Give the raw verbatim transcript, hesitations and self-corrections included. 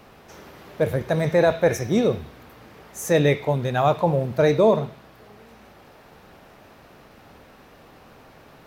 perfectamente era perseguido, se le condenaba como un traidor.